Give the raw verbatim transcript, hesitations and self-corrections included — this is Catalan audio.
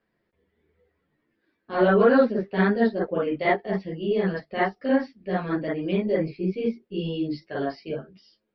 Elabora els estàndards de qualitat a seguir en les tasques de manteniment d'edificis i instal·lacions.